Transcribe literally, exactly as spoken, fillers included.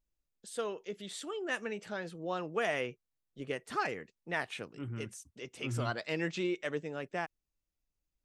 so if you swing that many times one way, you get tired naturally. Mm-hmm. It's it takes mm-hmm. a lot of energy, everything like that.